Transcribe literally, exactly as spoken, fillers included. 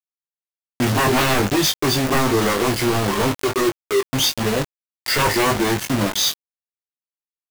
Il devient vice-président de la région Languedoc-Roussillon, chargé des finances.